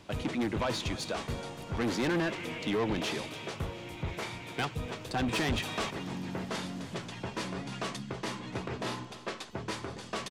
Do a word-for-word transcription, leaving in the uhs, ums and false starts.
by keeping your device juiced up. It brings the internet to your windshield. Now, time to change.